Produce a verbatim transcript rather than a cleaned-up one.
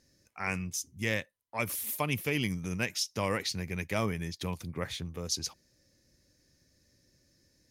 And yeah, I've a funny feeling that the next direction they're going to go in is Jonathan Gresham versus